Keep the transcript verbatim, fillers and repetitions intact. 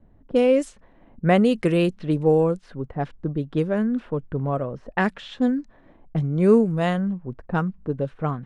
case, many great rewards would have to be given for tomorrow's action, and new men would come to the front.